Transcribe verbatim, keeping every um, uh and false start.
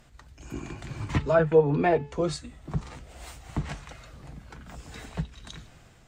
Life of a Mac pussy.